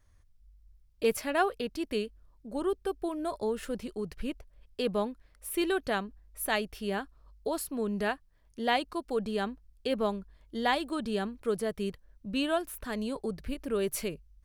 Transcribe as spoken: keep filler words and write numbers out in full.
এছাড়াও এটিতে গুরুত্বপূর্ণ ঔষধি উদ্ভিদ এবং সিলোটাম, সাইথিয়া, ওসমুন্ডা, লাইকোপোডিয়াম এবং লাইগোডিয়াম প্রজাতির বিরল স্থানীয় উদ্ভিদ রয়েছে।